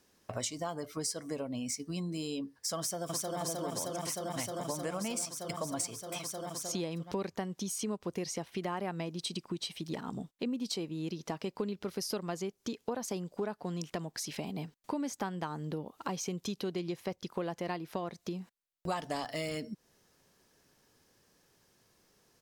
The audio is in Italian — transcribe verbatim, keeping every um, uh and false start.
capacità del professor Veronesi, quindi sono stata fortunata con Veronesi e con Masetti. Sì, è importantissimo potersi affidare a medici di cui ci fidiamo. E mi dicevi, Rita, che con il professor Masetti ora sei in cura con il tamoxifene. Come sta andando? Hai sentito degli effetti collaterali forti? Guarda, eh...